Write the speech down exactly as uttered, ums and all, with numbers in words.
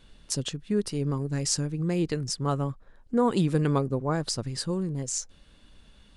such a beauty among thy serving maidens, mother, nor even among the wives of his holiness.